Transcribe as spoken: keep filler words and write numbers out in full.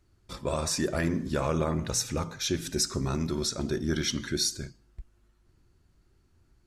War sie ein Jahr lang das Flaggschiff des Kommandos an der irischen Küste.